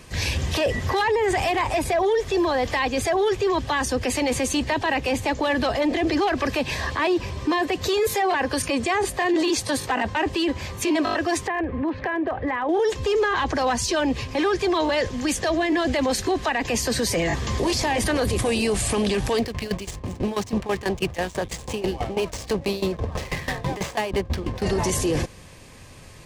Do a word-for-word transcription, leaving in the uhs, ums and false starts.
¿Qué, ¿Cuál es, era ese último detalle, ese último paso que se necesita para que este acuerdo entre en vigor? Porque hay más de quince barcos que ya están listos para partir, sin embargo están buscando la última aprobación, el último visto bueno de Moscú para que esto suceda. Which are, esto nos dice. For you, from your point of view, these most important details that still needs to be decided to, to do this deal?